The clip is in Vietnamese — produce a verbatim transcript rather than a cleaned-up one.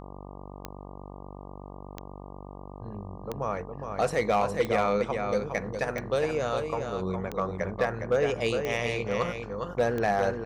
Đúng rồi, đúng rồi. Ở Sài Gòn bây giờ không những cạnh tranh với uh, con người mà còn cạnh tranh với a i nữa, nên là